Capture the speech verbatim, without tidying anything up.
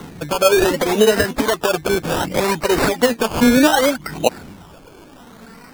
de primera lectura por en presupuestos finales.